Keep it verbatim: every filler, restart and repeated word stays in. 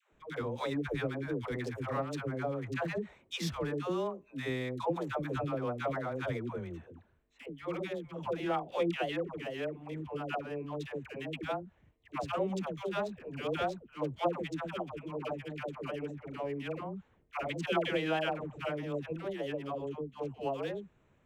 pero hoy especialmente después de que se cerró anoche el mercado de fichajes y sobre todo de cómo está empezando a levantar la cabeza el equipo de Mitchell. Sí, yo creo que es mejor día hoy que ayer, porque ayer muy fue una tarde, noche frenética y pasaron muchas cosas, entre otras los cuatro fichajes, las cuatro incorporaciones que ha hecho el Rayo en este mercado de invierno. Para Mitchell la prioridad era reforzar el medio centro y ayer han llegado dos, dos jugadores.